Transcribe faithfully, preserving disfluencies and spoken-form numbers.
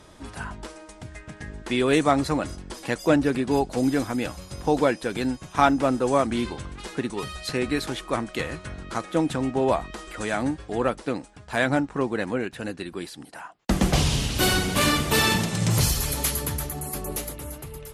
비오에이 방송은 객관적이고 공정하며 포괄적인 한반도와 미국 그리고 세계 소식과 함께 각종 정보와 교양, 오락 등 다양한 프로그램을 전해드리고 있습니다.